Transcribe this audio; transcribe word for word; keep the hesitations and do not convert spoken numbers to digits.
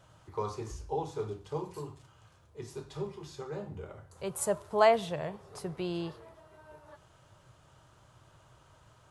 Because it's also the total, it's the total surrender. It's a pleasure to be